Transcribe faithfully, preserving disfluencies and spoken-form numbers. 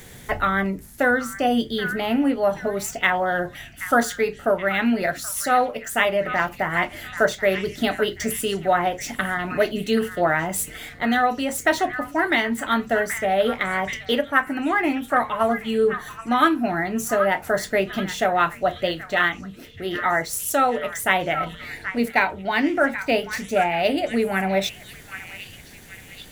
On Thursday evening, we will host our first grade program. We are so excited about that. First grade, we can't wait to see what um, what you do for us. And there will be a special performance on Thursday at eight o'clock in the morning for all of you Longhorns so that first grade can show off what they've done. We are so excited. We've got one birthday today. We want to wish